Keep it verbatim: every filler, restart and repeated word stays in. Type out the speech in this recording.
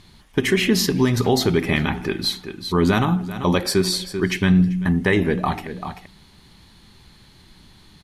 Patricia's siblings also became actors: Rosanna, Alexis, Richmond, and David Arquette.